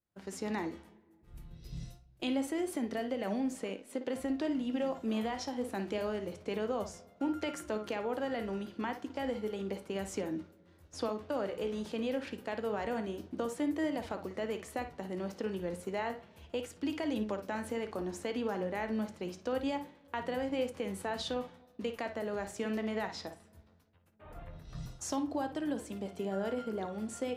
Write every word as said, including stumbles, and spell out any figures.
profesional. En la sede central de la UNCE se presentó el libro Medallas de Santiago del Estero dos, un texto que aborda la numismática desde la investigación. Su autor, el ingeniero Ricardo Barone, docente de la Facultad de Exactas de nuestra universidad, explica la importancia de conocer y valorar nuestra historia a través de este ensayo de catalogación de medallas. Son cuatro los investigadores de la UNCE